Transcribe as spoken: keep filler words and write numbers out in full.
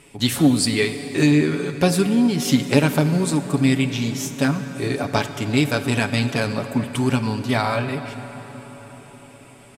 diffusi. Eh, Pasolini sì, era famoso come regista, eh, apparteneva veramente a una cultura mondiale.